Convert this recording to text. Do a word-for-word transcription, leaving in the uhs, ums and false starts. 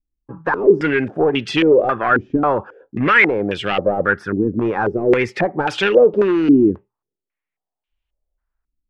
one thousand forty-two of our show. My name is Rob Roberts, and with me, as always, Techmaster Loki.